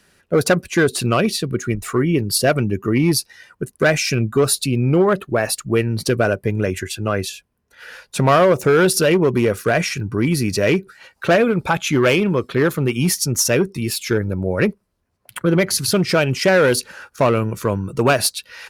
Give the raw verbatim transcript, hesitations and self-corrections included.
Now, as temperatures tonight are between three and seven degrees, with fresh and gusty northwest winds developing later tonight. Tomorrow, Thursday, will be a fresh and breezy day. Cloud and patchy rain will clear from the east and southeast during the morning, with a mix of sunshine and showers following from the west.